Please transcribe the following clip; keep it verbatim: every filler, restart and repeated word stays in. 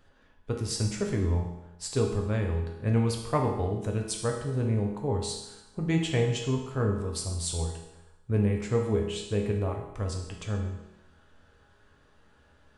But the centrifugal still prevailed, and it was probable that its rectilineal course would be changed to a curve of some sort, the nature of which they could not at present determine.